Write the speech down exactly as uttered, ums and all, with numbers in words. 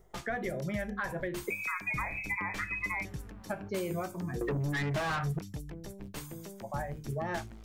ก็เดี๋ยวไม่งั้นอาจจะเป็นชัดเจนว่าตรงไหนเป็นไงบ้างต่อไปถือว่า